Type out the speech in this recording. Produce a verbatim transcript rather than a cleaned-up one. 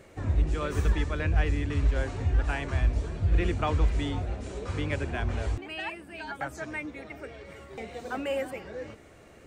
Enjoy with the people, and I really enjoyed the time and really proud of being being at the Gram Lab. Amazing, awesome and beautiful. Amazing.